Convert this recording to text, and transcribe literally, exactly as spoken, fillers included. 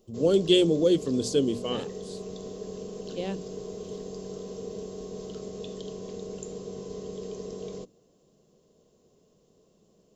one game away from the semifinals. Yeah.